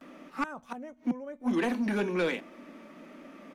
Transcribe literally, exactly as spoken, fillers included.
ห้าพันเนี่ยมึงรู้ไหมกูอยู่ได้ทั้งเดือนนึงเลย